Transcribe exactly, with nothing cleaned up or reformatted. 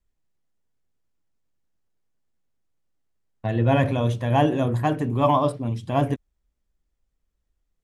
خلي بالك، لو اشتغل لو دخلت تجارة اصلا اشتغلت